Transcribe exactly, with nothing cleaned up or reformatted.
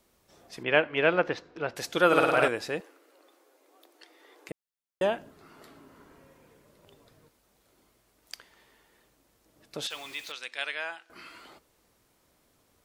Sí, mirad, mirad la, te la textura de las paredes, ¿eh? Que... Estos segunditos de carga...